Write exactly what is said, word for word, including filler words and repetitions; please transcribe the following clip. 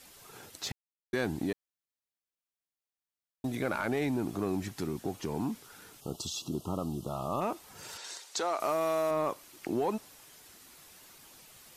된 기간 안에 있는 그런 음식들을 꼭 좀 드시길 바랍니다. 자, 어, 원